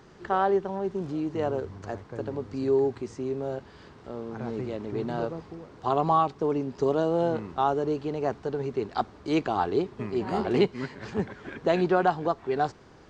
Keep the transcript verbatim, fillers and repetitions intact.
කාලය තමයි ඉතින් ජීවිතේ අර ඇත්තටම පියෝ කිසිම මේ කියන්නේ වෙන පරමාර්ථ වලින් තොරව ආදරය කියන එක ඇත්තටම හිතෙන්නේ. ඒ කාලේ ඒ කාලේ දැන් ඊට වඩා හුඟක් වෙනස්